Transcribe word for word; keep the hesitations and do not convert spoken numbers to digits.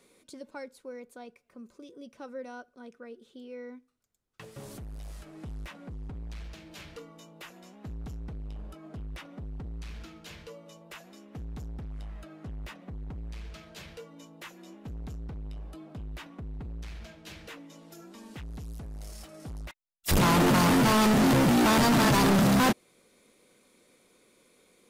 to the parts where it's like completely covered up, like right here.